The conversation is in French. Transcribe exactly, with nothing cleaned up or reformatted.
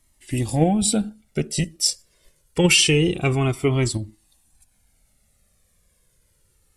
puis roses, petites, penchées avant la floraison.